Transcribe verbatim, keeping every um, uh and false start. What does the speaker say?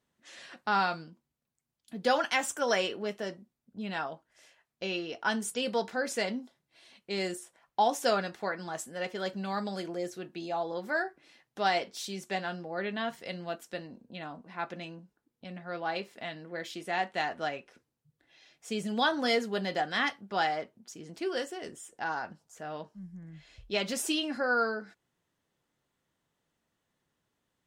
Um, don't escalate with a, you know, a unstable person is also an important lesson that I feel like normally Liz would be all over, but she's been unmoored enough in what's been, you know, happening in her life and where she's at that, like, season one Liz wouldn't have done that, but season two Liz is. Uh, so, mm-hmm. yeah, just seeing her